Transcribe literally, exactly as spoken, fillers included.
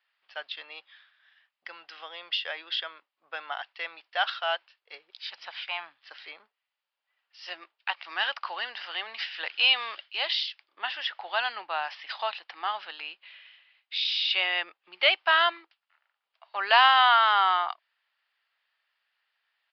מצד שני, גם דברים שהיו שם במעטה מתחת. שצפים. צפים. זה, את אומרת, קוראים דברים נפלאים. יש משהו שקורה לנו בשיחות לתמר ולי, שמדי פעם עולה